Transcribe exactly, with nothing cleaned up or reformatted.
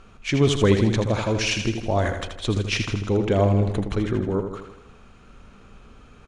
She was waiting till the house should be quiet so that she could go down and complete her work.